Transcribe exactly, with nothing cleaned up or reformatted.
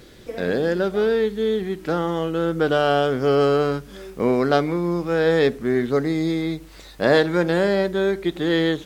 Et la veille dix-huit ans, le bel âge, où l'amour est plus joli, elle venait de quitter